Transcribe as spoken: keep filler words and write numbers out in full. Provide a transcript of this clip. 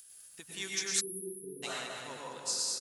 The future's hopeless.